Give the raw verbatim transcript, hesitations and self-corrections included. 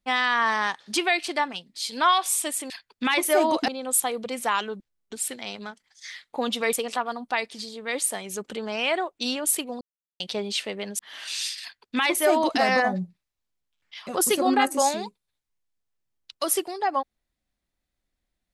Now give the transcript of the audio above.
Ah, Divertidamente. Nossa, esse... Mas Você... eu, go- o menino saiu brisado do cinema com o diversão, ele tava num parque de diversões, o primeiro e o segundo que a gente foi ver no... O Mas eu, segundo é é, bom? Eu- o o segundo eu segundo não é bom, assisti. o segundo é bom,